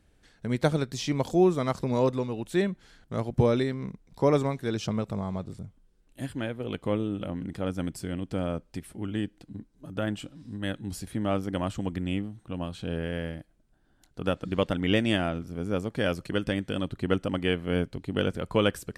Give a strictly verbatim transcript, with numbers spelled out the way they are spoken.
מתחת ל-תשעים אחוז, אנחנו מאוד לא מרוצים, ואנחנו פועלים כל הזמן כדי לשמר את המעמד הזה. איך מעבר לכל, נקרא לזה, המצוינות התפעולית, עדיין מוסיפים על זה גם משהו מגניב, כלומר ש... אתה יודע, אתה דיברת על מילניאלס וזה, אז אוקיי, אז הוא קיבל את האינטרנט, הוא קיבל את המגבת, הוא קיבל את הכל